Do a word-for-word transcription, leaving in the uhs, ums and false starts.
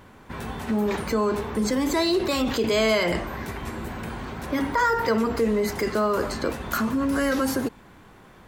もう今日めちゃめちゃいい天気でやったーって思ってるんですけど、ちょっと花粉がやばすぎ